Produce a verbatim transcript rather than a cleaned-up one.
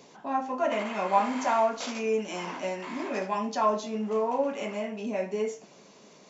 Oh, I forgot their name, Wang Zhao Jun and and you know where Wang Zhao Jun Road, and then we have this